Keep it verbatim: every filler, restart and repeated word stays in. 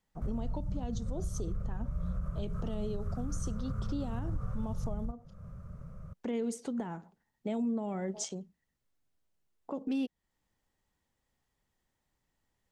Não é copiar de você, tá? É para eu conseguir criar uma forma para eu estudar, né? Um norte. Co-